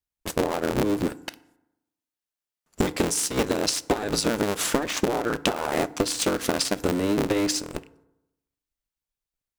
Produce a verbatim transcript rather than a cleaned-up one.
of water movement. We can see this by observing fresh water die at the surface of the main basin.